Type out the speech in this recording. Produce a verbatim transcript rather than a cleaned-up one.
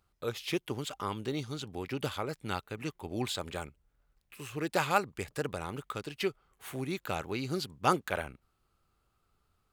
أسۍ چھ تہنٛز آمدنی ہنٛز موجودٕ حالت ناقابل قبول سمجھان تہٕ صورتحال بہتر بناونہٕ خٲطرٕ چھ فوری کاروٲیی ہنٛز منٛگ کران۔